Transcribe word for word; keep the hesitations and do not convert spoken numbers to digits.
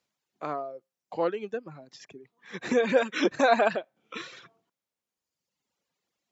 Uh, calling them? Uh, just kidding.